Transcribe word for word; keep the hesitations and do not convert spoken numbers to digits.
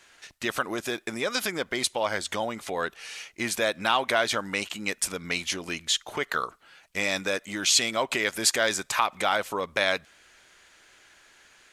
different with it. And the other thing that baseball has going for it is that now guys are making it to the major leagues quicker, and that you're seeing, okay, if this guy's a top guy for a bad